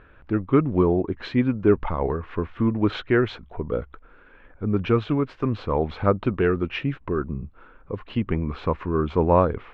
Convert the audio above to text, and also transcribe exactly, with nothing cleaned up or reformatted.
Their goodwill exceeded their power, for food was scarce at Quebec, and the Jesuits themselves had to bear the chief burden of keeping the sufferers alive.